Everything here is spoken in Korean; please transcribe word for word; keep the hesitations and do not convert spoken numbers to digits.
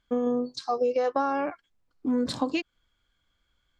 음, 자기계발, 음, 자기,